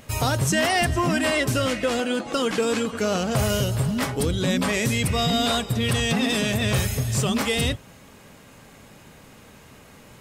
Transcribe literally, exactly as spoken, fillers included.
अच्छे बुरे दो डोरू तो डोरू का बोले मेरी बाटने संगे